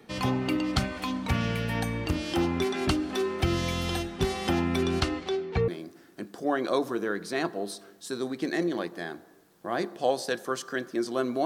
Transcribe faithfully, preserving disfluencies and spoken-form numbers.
And poring over their examples so that we can emulate them, right? Paul said, First Corinthians eleven one,